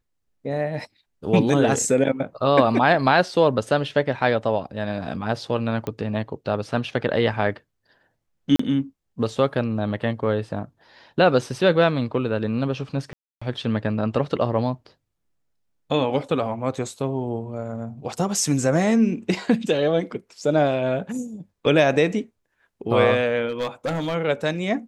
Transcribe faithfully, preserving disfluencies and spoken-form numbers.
ياه. الحمد لله على والله. السلامة. اه معايا معايا الصور، بس انا مش فاكر حاجه طبعا، يعني معايا الصور ان انا كنت هناك وبتاع، بس انا مش فاكر اي حاجه. م-م. بس هو كان مكان كويس يعني. لا بس سيبك بقى من كل ده، لان انا بشوف ناس كتير ما راحتش المكان ده. انت رحت الاهرامات؟ اه رحت الاهرامات يا اسطى و... رحتها بس من زمان تقريبا كنت في سنة اولى اعدادي. اه ورحتها مرة تانية